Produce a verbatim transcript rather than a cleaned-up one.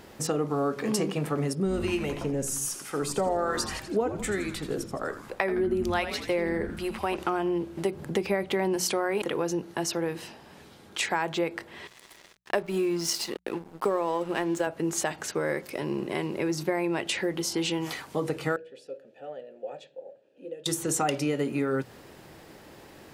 Soderbergh mm-hmm. taking from his movie, making this for stars. What drew you to this part? I really liked their viewpoint on the, the character in the story, that it wasn't a sort of tragic, abused girl who ends up in sex work, and, and it was very much her decision. Well, the character's so compelling and watchable. You know, just this idea that you're